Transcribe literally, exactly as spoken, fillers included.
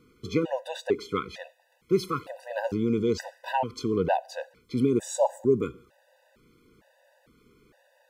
general dust extraction. This vacuum cleaner has a universal power tool adapter, which is made of soft rubber.